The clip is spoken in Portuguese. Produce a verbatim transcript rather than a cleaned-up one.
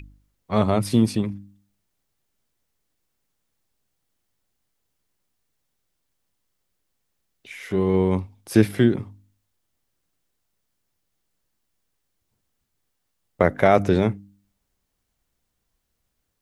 Aham, sim, sim. Show. Você fi... Pacatas, né?